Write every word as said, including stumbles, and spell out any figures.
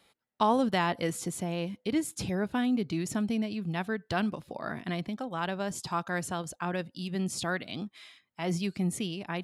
all of that is to say it is terrifying to do something that you've never done before. And I think a lot of us talk ourselves out of even starting. As you can see, I